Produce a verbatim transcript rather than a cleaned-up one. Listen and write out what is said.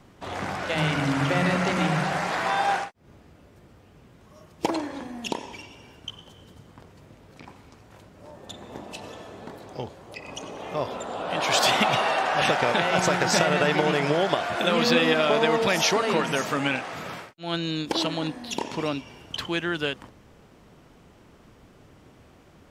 Game better than it. Oh, oh, interesting. That's like a that's like a Saturday morning warm up. That was a uh, they were playing short court there for a minute. Someone someone put on Twitter that